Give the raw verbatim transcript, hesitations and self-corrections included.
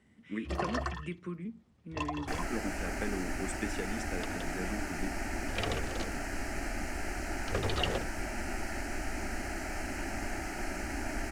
Oui. Comment tu dépollues une, une bière? On fait appel aux, aux spécialistes avec les agents qui dépolluent.